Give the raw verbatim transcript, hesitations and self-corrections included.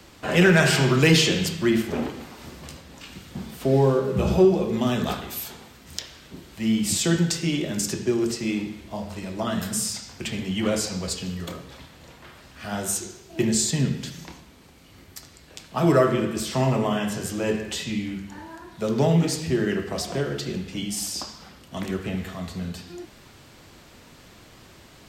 International relations, briefly. For the whole of my life, the certainty and stability of the alliance between the U S and Western Europe has been assumed. I would argue that this strong alliance has led to the longest period of prosperity and peace on the European continent